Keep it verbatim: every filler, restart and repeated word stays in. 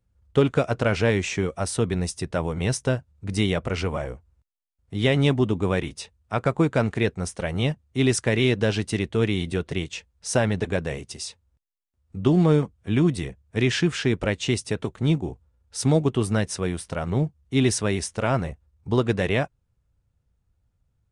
только отражающую особенности того места, где я проживаю. Я не буду говорить, о какой конкретно стране или скорее даже территории идет речь, сами догадаетесь. Думаю, люди, решившие прочесть эту книгу, смогут узнать свою страну или свои страны благодаря